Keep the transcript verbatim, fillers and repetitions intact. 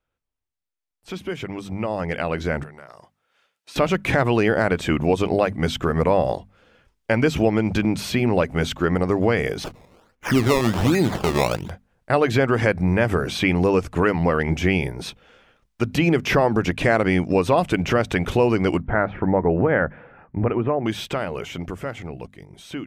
Suspicion was gnawing at Alexandra now. Such a cavalier attitude wasn't like Miss Grimm at all. And this woman didn't seem like Miss Grimm in other ways. She's wearing jeans for one. Alexandra had never seen Lilith Grimm wearing jeans. The dean of Charmbridge Academy was often dressed in clothing that would pass for Muggle wear, but it was always stylish and professional looking, suit